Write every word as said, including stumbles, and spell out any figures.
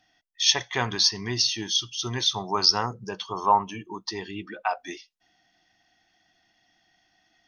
Chacun de ces messieurs soupçonnait son voisin d'être vendu au terrible abbé.